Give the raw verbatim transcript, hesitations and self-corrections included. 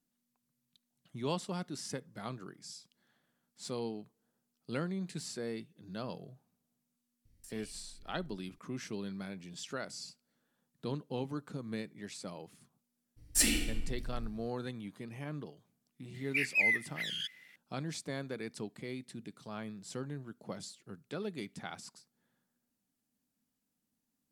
You also have to set boundaries. So learning to say no is, I believe, crucial in managing stress. Don't overcommit yourself and take on more than you can handle. You hear this all the time. Understand that it's okay to decline certain requests or delegate tasks